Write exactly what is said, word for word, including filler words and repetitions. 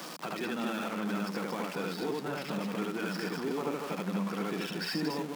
Объединенная гражданская партия «Згодная», что на президентских выборах от демократичных сил